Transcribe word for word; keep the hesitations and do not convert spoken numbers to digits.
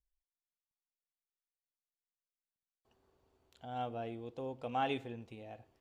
हाँ भाई, वो तो कमाल ही फिल्म थी यार।